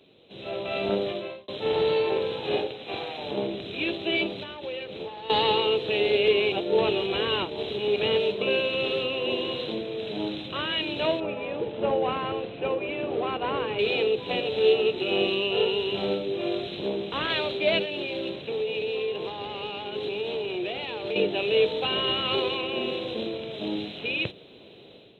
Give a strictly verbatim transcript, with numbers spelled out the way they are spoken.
Easily found. Keep